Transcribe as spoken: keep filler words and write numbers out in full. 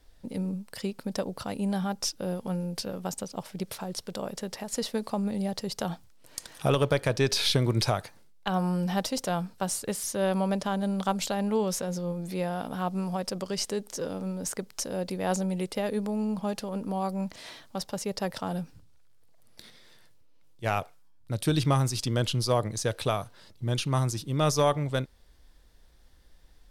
im Krieg mit der Ukraine hat äh, und äh, was das auch für die Pfalz bedeutet. Herzlich willkommen, Ilja Tüchter. Hallo Rebecca Ditt, schönen guten Tag. Ähm, Herr Tüchter, was ist äh, momentan in Ramstein los? Also wir haben heute berichtet, äh, es gibt äh, diverse Militärübungen heute und morgen. Was passiert da gerade? Ja, natürlich machen sich die Menschen Sorgen, ist ja klar. Die Menschen machen sich immer Sorgen, wenn